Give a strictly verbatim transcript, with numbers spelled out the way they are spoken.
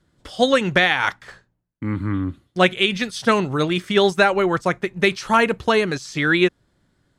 pulling back. Mm-hmm. Like, Agent Stone really feels that way, where it's like they, they try to play him as serious.